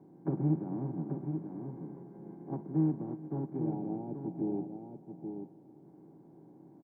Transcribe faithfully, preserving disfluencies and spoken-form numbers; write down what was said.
कभी राम कभी राम अपने भक्तों के आराध को